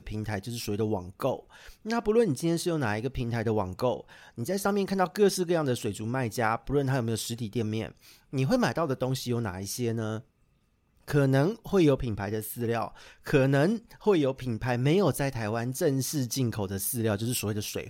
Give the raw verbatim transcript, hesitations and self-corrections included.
平台就是所谓的网购。那不论你今天是用哪一个平台的网购，你在上面看到各式各样的水族卖家，不论他有没有实体店面，你会买到的东西有哪一些呢？可能会有品牌的饲料，可能会有品牌没有在台湾正式进口的饲料，就是所谓的水